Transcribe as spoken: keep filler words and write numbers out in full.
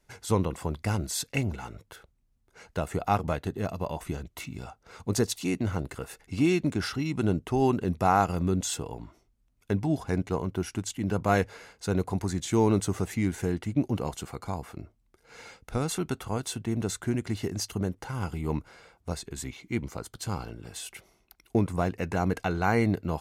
sondern von ganz England. Dafür arbeitet er aber auch wie ein Tier und setzt jeden Handgriff, jeden geschriebenen Ton in bare Münze um. Ein Buchhändler unterstützt ihn dabei, seine Kompositionen zu vervielfältigen und auch zu verkaufen. Purcell betreut zudem das königliche Instrumentarium, was er sich ebenfalls bezahlen lässt. Und weil er damit allein noch